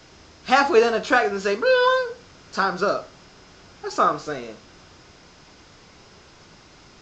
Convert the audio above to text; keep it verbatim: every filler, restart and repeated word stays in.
halfway down the track and say, time's up. That's all I'm saying.